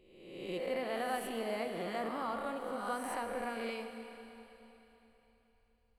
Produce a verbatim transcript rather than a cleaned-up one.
விலைவாசியில் எல்லாருமே organic food வாங்கி சாப்பிட்றாங்களே.